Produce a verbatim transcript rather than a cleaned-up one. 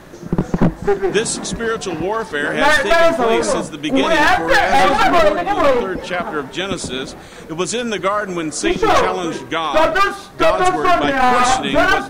This spiritual warfare has taken place since the beginning, for as recorded in the third chapter of Genesis, it was in the garden when Satan challenged God, God's word, by questioning what